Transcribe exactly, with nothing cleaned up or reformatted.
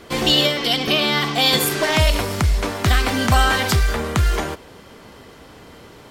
Hier, denn er ist weg.